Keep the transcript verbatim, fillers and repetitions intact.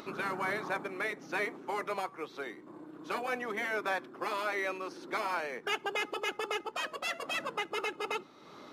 Airways have been made safe for democracy. So when you hear that cry in the sky,